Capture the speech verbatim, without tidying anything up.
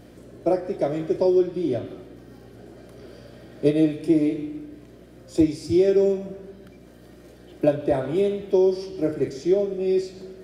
prácticamente todo el día, en el que se hicieron planteamientos, reflexiones,